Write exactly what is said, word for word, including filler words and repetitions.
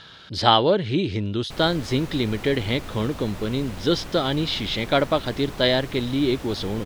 झावर ही Hindustan zinc limited हे खण कंपनीन जस्त आनी शिंशें काडपाखातीर तयार केल्ली एक वसणूक.